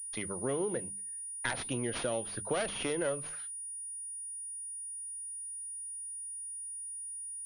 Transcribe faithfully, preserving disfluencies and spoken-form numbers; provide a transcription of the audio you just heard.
to your room and asking yourselves the question of,